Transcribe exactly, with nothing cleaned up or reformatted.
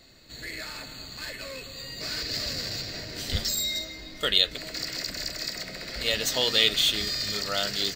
Pretty epic. He had his whole day to shoot and move around you.